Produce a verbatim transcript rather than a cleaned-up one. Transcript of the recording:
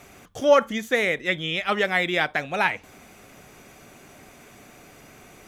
โคตรพิเศษอย่างนี้เอายังไงดีอะแต่งเมื่อไหร่